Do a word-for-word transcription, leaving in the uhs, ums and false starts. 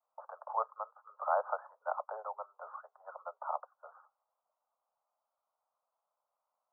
Auf den Kursmünzen drei verschiedene Abbildungen des regierenden Papstes.